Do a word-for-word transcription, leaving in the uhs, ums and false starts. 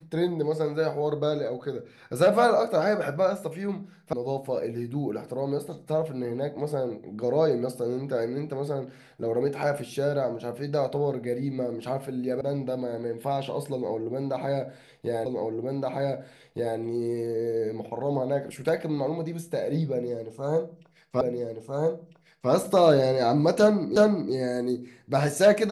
ترند مثلا زي حوار بالي او كده. بس انا فعلا اكتر حاجه بحبها يا اسطى فيهم النظافه، الهدوء، الاحترام. يا اسطى تعرف ان هناك مثلا جرايم يا اسطى، ان انت ان انت مثلا لو رميت حاجه في الشارع مش عارف ايه ده يعتبر جريمه. مش عارف اليابان ده ما, ما ينفعش اصلا، او اللبان ده حاجه يعني، او اللبان ده حاجه يعني محرمه هناك. مش متاكد من المعلومه دي بس تقريبا يعني فاهم. فاهم يعني فاهم. فيا اسطى يعني عامه يعني بحسها كده.